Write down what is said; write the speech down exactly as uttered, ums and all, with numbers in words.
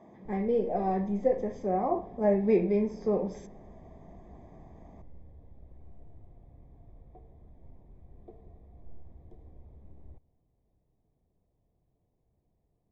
I made uh, desserts as well, like red bean soups.